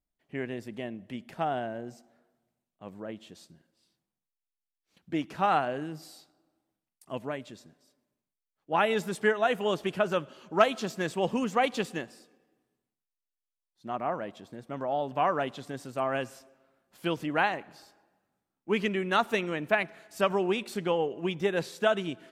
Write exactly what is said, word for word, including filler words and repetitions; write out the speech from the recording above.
Here it is again, because of righteousness. Because of righteousness. Why is the Spirit life? Well, it's because of righteousness. Well, whose righteousness? It's not our righteousness. Remember, all of our righteousnesses are as filthy rags. We can do nothing. In fact, several weeks ago, we did a study